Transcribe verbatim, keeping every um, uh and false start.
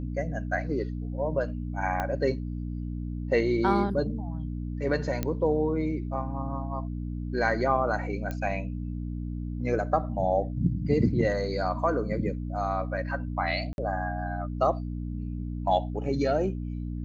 cái nền tảng giao dịch của bên bà Đỡ Tiên. Thì Ờ, bên đúng rồi. thì bên sàn của tôi ờ, là do là hiện là sàn như là top một cái về ờ, khối lượng giao dịch, ờ, về thanh khoản là top một của thế giới.